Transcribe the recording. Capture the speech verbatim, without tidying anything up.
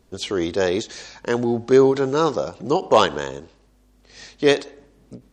the three days, and will build another, not by man. Yet